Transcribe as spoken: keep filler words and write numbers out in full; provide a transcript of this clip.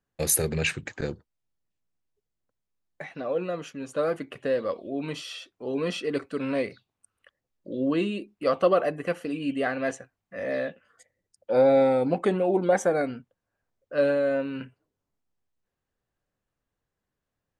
ما استخدمهاش في الكتاب. احنا قلنا مش بنستخدمها في الكتابة، ومش ومش إلكترونية، ويعتبر قد كف الإيد يعني مثلا. آه آه ممكن نقول مثلا، آم،